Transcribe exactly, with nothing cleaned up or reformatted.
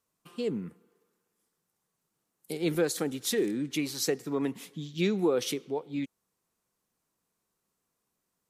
him. In verse twenty-two, Jesus said to the woman, you worship what you